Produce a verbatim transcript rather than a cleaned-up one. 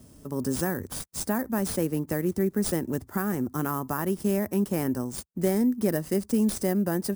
desserts. Start by saving thirty-three percent with Prime on all body care and candles. Then get a fifteen stem bunch of